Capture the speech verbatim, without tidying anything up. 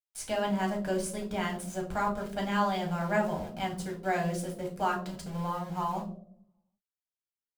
Let's go and have a ghostly dance as a proper finale of our revel, answered Rose as they flocked into the long hall.